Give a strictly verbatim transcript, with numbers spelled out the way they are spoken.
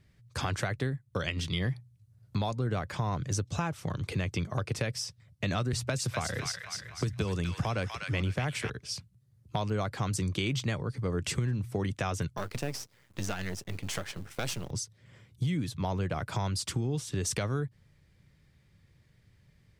contractor, or engineer? Modlar dot com is a platform connecting architects and other specifiers, specifiers with building product, product manufacturers. Modlar dot com's engaged network of over two hundred forty thousand architects, designers, and construction professionals use Modlar dot com's tools to discover,